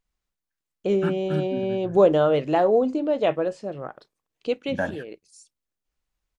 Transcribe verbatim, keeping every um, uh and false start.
Eh, bueno, a ver, la última ya para cerrar. ¿Qué Dale. prefieres?